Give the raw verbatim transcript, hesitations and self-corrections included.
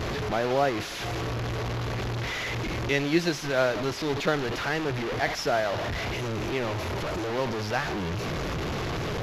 my life. And uses uh, this little term, the time of your exile. And, you know, what in the world does that mean?